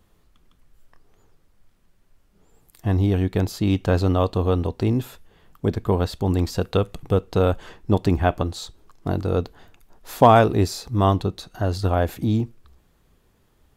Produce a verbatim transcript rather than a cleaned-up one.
And here you can see it as an autorun.inf with the corresponding setup, but uh, nothing happens. And the file is mounted as drive E.